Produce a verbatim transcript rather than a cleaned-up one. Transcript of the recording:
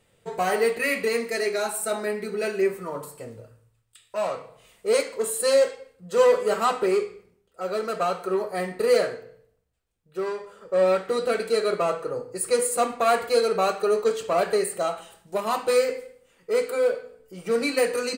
bilaterally drain करेगा submandibular lymph nodes के अंदर, और एक उससे जो यहाँ पे अगर मैं बात करूं एंट्रियर जो टू थर्ड की अगर बात करूं, इसके सम पार्ट की अगर बात करूं, कुछ पार्ट है इसका, वहां पे एक यूनिलेटरली